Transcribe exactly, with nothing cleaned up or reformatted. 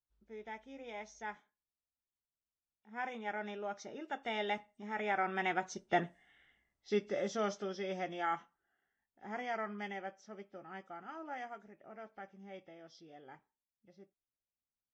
pyytää kirjeessä Harryn ja Ronin luokse iltateelle ja Harry ja Ron menevät sitten, sitten suostuu siihen ja Harry ja Ron menevät sovittuun aikaan aulaan ja Hagrid odottaakin heitä jo siellä. Ja sitten